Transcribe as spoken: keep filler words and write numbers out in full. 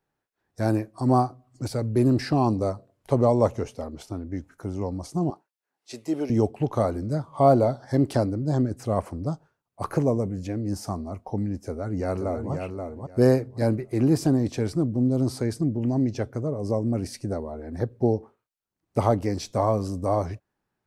Yani ama mesela benim şu anda, tabii Allah göstermesin hani büyük bir kriz olmasın ama ciddi bir yokluk halinde hala hem kendimde hem etrafımda akıl alabileceğim insanlar, komüniteler, yerler var. Yerler var. Ve yani bir elli sene içerisinde bunların sayısının bulunamayacak kadar azalma riski de var. Yani hep bu daha genç, daha hızlı, daha